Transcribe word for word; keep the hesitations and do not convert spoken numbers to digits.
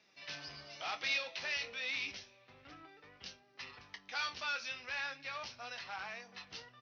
I'll be your king bee, come buzzing round your honey hive.